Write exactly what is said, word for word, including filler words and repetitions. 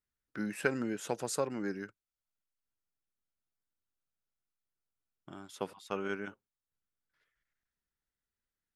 Büyüsel mi veriyor? Saf hasar mı veriyor? Ha, saf hasar veriyor.